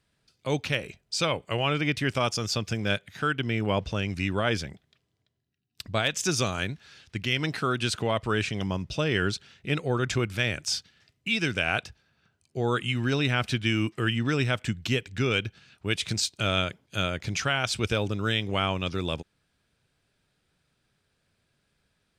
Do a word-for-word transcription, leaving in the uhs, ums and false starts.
Okay, so I wanted to get your thoughts on something that occurred to me while playing V Rising. By its design, the game encourages cooperation among players in order to advance. Either that, or you really have to do, or you really have to get good, which con- uh, uh, contrasts with Elden Ring, WoW, and other levels.